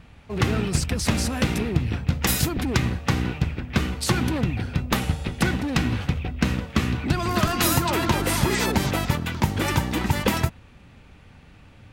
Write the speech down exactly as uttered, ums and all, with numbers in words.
Ganze gestern Zeitung. Tippen. Tippen. Tippen. Nimm mal